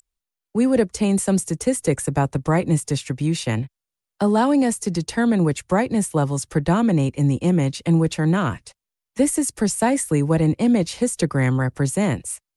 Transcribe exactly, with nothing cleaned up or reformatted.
We would obtain some statistics about the brightness distribution, allowing us to determine which brightness levels predominate in the image and which are not. This is precisely what an image histogram represents.